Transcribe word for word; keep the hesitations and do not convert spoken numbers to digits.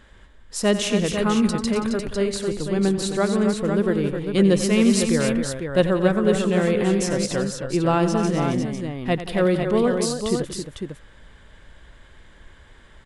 said she had come to take her place with the women struggling for liberty in the same spirit that her revolutionary ancestor, Eliza Zane, had carried bullets to the